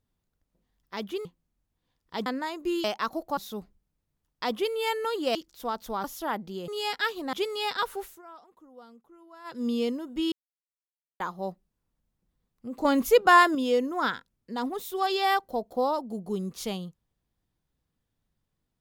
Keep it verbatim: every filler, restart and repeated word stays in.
Adwene agyanan bi yɛ akokɔ so. Adwenneɛ no yɛ toatoa sradeɛ. Adwenneɛ ahena adwenneɛ afoforɔ nkuruwa nkuruwa mmienu bi da hɔ. Nkontibaa mmienu a n'ahosuo yɛ kɔkɔɔ gugu nkyɛn.